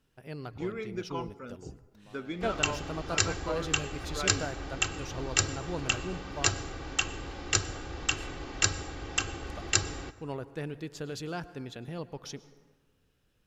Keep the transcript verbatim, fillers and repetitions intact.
ennakointiin ja suunnitteluun. Käytännössä tämä tarkoittaa esimerkiksi sitä, että jos haluat mennä huomenna jumppaan, kun olet tehnyt itsellesi lähtemisen helpoksi,